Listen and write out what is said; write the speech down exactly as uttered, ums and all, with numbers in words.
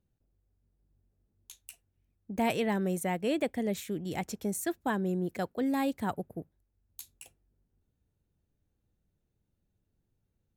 Da'ira mai zagaye da kalar shuɗi a cikin siffa mai miƙaƙƙun layuka uku.